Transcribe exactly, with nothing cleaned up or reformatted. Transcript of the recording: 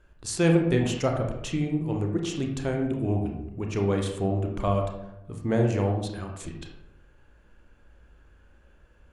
The servant then struck up a tune on the richly toned organ, which always formed a part of Mangins' outfit.